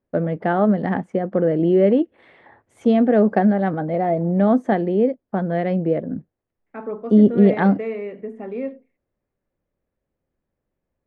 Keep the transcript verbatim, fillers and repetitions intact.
supermercado, me las hacía por delivery, siempre buscando la manera de no salir cuando era invierno. A Y, propósito y de, a- de, de salir,